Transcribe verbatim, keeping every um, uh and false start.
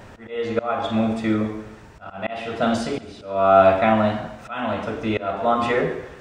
Three days ago, I just moved to uh, Nashville, Tennessee. So I uh, finally, finally took the uh, plunge here.